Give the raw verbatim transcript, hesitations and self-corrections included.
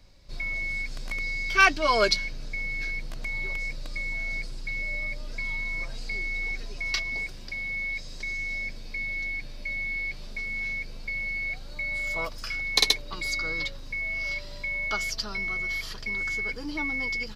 Cardboard. Fuck. I'm screwed. Bus time by the fucking looks of it. Then how am I meant to get